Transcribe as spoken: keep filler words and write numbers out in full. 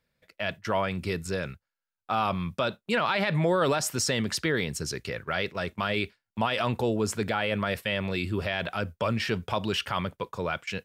at drawing kids in. Um, but, you know, I had more or less the same experience as a kid, right? Like my my uncle was the guy in my family who had a bunch of published comic book collection